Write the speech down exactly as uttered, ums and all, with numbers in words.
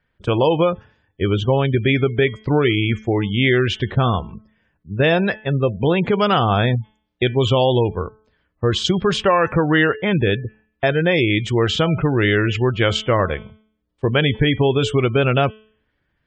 Talova, it was going to be the big three for years to come. Then, in the blink of an eye, it was all over. Her superstar career ended at an age where some careers were just starting. For many people, this would have been enough